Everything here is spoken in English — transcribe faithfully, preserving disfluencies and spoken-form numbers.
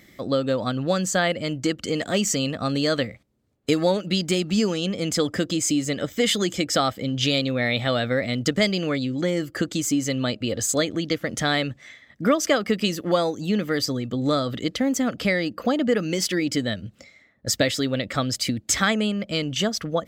logo on one side and dipped in icing on the other. It won't be debuting until cookie season officially kicks off in January, however, and depending where you live, cookie season might be at a slightly different time. Girl Scout cookies, while universally beloved, it turns out carry quite a bit of mystery to them, especially when it comes to timing and just what